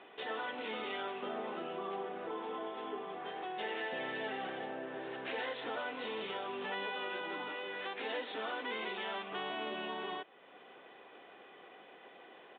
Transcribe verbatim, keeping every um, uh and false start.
Kesho ni ya Mungu.